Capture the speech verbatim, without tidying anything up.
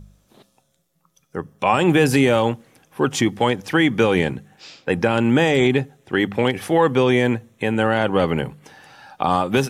They're buying Vizio for two point three billion dollars. They done made three point four billion dollars in their ad revenue. Uh, this